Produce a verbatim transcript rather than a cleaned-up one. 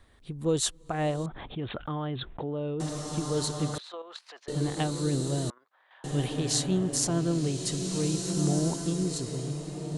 He was pale, his eyes glowed, he was exhausted in every limb, but he seemed suddenly to breathe more easily.